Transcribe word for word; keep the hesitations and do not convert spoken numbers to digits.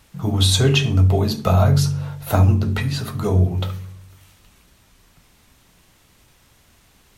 who was searching the boys' bags, found the piece of gold.